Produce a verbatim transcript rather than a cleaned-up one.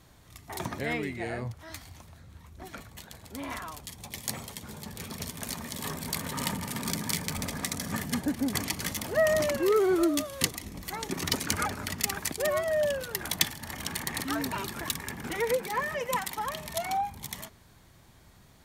There, there we go. go. Now. Woo! There we go. Is that fun?